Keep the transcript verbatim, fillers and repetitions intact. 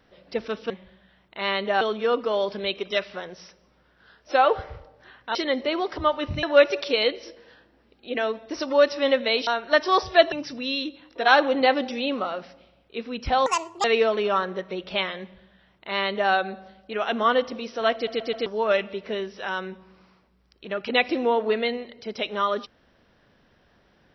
to fulfill and uh, fulfill your goal to make a difference. So, uh, and they will come up with the award to kids. You know, this award's for innovation. Um, let's all spread things we that I would never dream of if we tell them very early on that they can. And um, you know, I'm honored to be selected to the award because um, you know, connecting more women to technology.